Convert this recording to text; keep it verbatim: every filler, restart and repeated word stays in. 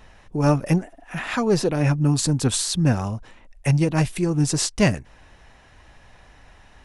Well, and how is it I have no sense of smell, and yet I feel there's a stench?